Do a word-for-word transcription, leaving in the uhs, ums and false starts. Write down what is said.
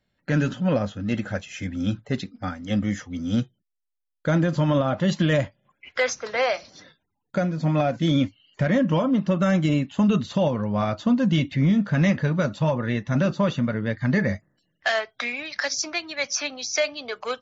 근데 처음라서 내리 같이 쉬비 대직마 년주 주기니 근데 처음라 테스트래 테스트래 근데 처음라디 다른 조합이 토단기 손도 처어와 손도디 뒤인 칸에 그거 처어를 단다 처신벌을 왜 간대래 어 뒤 같이 신댕님의 챙이 생이는 곧